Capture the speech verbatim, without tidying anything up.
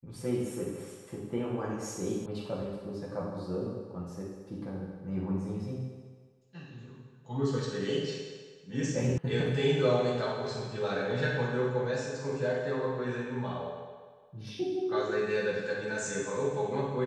Não sei se você tem alguma receita, um medicamento que você acaba usando quando você fica meio ruimzinho assim. Eu- Como eu sou experiente nisso, eu tendo a aumentar o consumo de laranja quando eu começo a desconfiar que tem alguma coisa indo mal. Por causa da ideia da vitamina C. Eu falo, opa, alguma coisa